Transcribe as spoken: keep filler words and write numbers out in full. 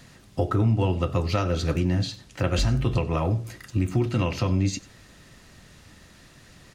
O que un vol de pausades gavines, travessant tot el blau, li furten els somnis